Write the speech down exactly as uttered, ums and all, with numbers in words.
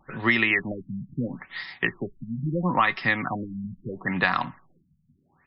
really is making a point. It's just you don't like him and then you take him down.